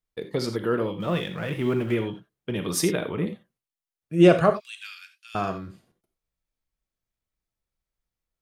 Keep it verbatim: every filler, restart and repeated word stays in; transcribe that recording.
'Cause of the girdle of Melian, right? He wouldn't have be able been able to see that, would he? Yeah, probably not, um